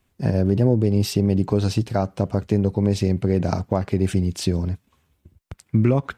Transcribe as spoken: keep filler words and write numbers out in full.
Eh, vediamo bene insieme di cosa si tratta partendo come sempre da qualche definizione. Blockchain